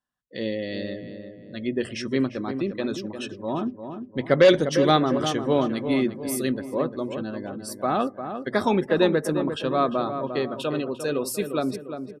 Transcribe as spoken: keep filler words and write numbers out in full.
נגיד חישובים מתמטיים, כן, איזשהו מחשבון, מקבל את התשובה מהמחשבון, נגיד עשרים דקות, לא משנה רגע המספר, וככה הוא מתקדם בעצם למחשבה הבאה, אוקיי, ועכשיו אני רוצה להוסיף למספר,